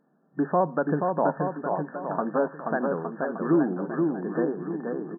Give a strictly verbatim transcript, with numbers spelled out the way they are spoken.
Before Babylon stopped, converse candles, rule, rule, the day, the day.